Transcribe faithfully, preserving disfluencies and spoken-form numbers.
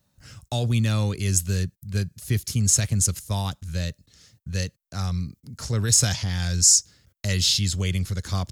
all we know is the the fifteen seconds of thought that that um, Clarissa has as she's waiting for the cop